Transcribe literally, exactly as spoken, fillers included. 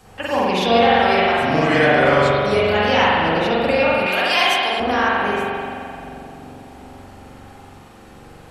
Como que yo era la novia de Máximo. Muy bien, pero... Y en realidad, lo que yo creo, en realidad es como una...